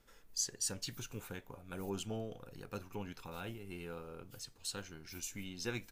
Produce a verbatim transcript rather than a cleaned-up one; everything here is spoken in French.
c'est un petit peu ce qu'on fait, quoi. Malheureusement, il n'y a pas tout le temps du travail, et euh, bah, c'est pour ça que je, je suis avec